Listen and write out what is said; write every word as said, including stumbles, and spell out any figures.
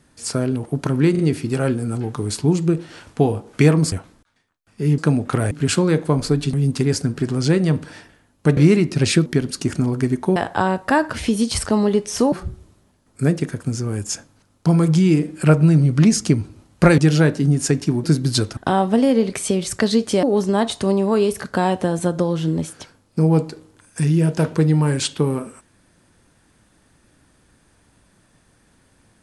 Социального управления Федеральной налоговой службы по Пермскому и Кому краю. Пришел я к вам с очень интересным предложением проверить расчет пермских налоговиков. А как физическому лицу? Знаете, как называется? Помоги родным и близким продержать инициативу из бюджета. А, Валерий Алексеевич, скажите, узнать, что у него есть какая-то задолженность? Ну вот, я так понимаю, что